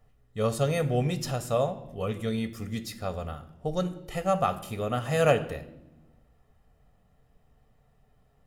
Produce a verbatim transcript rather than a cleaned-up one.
여성의 몸이 차서 월경이 불규칙하거나 혹은 태가 막히거나 하혈할 때,